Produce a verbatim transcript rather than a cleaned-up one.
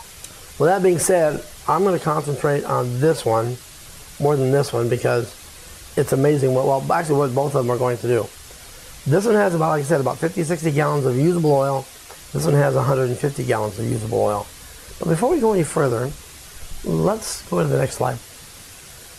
With that being said, I'm going to concentrate on this one more than this one because it's amazing what, well, actually what both of them are going to do. This one has about, like I said, about fifty, sixty gallons of usable oil. This one has one hundred fifty gallons of usable oil. But before we go any further, let's go to the next slide.